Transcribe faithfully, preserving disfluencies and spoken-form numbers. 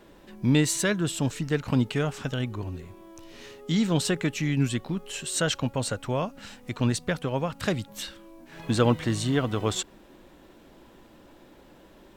mais celle de son fidèle chroniqueur Frédéric Gournay. Yves, on sait que tu nous écoutes, sache qu'on pense à toi et qu'on espère te revoir très vite. Nous avons le plaisir de recevoir